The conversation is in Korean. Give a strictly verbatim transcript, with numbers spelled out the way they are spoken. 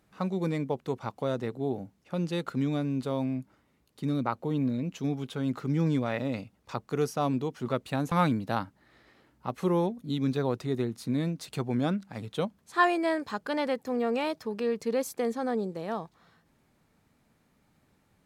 한국은행법도 바꿔야 되고 현재 금융안정 기능을 맡고 있는 주무부처인 금융위와의 밥그릇 싸움도 불가피한 상황입니다. 앞으로 이 문제가 어떻게 될지는 지켜보면 알겠죠? 사 위는 박근혜 대통령의 독일 드레스덴 선언인데요.